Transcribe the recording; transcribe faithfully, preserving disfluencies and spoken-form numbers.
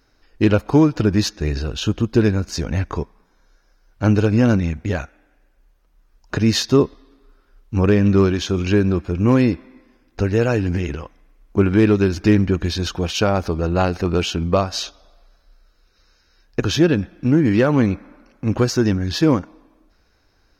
e la coltre distesa su tutte le nazioni. Ecco, andrà via la nebbia. Cristo, morendo e risorgendo per noi, toglierà il velo, quel velo del Tempio che si è squarciato dall'alto verso il basso. Ecco, Signore, noi viviamo in, in questa dimensione.